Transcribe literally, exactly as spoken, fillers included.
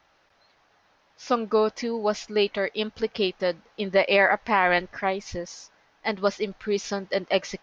Songotu was later implicated in the heir apparent crisis and was imprisoned and executed.